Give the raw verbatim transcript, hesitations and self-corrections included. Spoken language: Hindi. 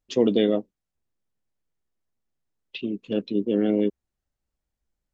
छोड़ देगा। ठीक है ठीक है, मैं